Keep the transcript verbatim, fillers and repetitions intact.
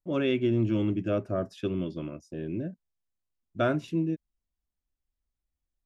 Oraya gelince onu bir daha tartışalım o zaman seninle. Ben şimdi